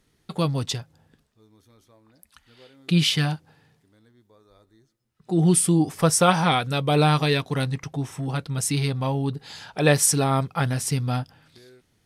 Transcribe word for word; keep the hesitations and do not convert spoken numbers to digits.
kwa moja. Kisha kuhusu fasaha na balagha ya Qurani tukufu, Hat Masihi Maud alayhi salam anasema